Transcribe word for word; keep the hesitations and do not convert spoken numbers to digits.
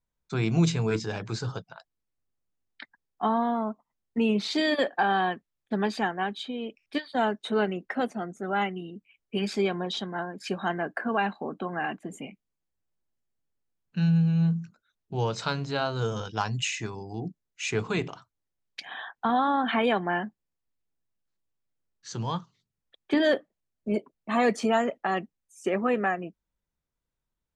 所以目前为止还不是很难。哦，你是呃怎么想到去？就是说，除了你课程之外，你平时有没有什么喜欢的课外活动啊？这些？嗯，我参加了篮球学会吧？哦，还有吗？什么啊就是你还有其他呃协会吗？你